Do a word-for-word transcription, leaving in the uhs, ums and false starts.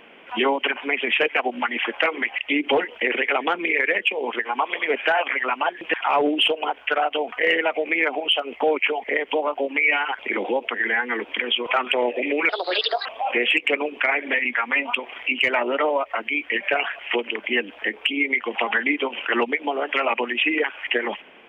Llevo tres meses cerca por manifestarme y por eh, reclamar mi derecho, reclamar mi libertad, reclamar abuso, maltrato. Eh, la comida es un sancocho, es eh, poca comida y los golpes que le dan a los presos, tanto comunes. Como políticos. Decir que nunca hay medicamentos y que la droga aquí está por doquier. El químico, el papelito, que lo mismo lo entra la policía, que los